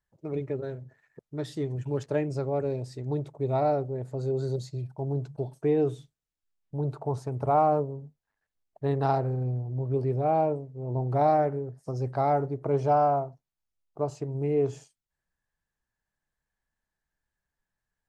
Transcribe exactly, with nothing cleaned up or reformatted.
na brincadeira. Mas sim, os meus treinos agora é assim, muito cuidado, é fazer os exercícios com muito pouco peso, muito concentrado, treinar uh, mobilidade, alongar, fazer cardio. Para já, próximo mês,